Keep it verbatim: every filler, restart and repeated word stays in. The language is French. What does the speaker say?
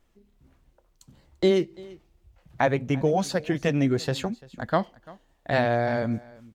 et avec des grosses facultés de négociation, d'accord ? euh,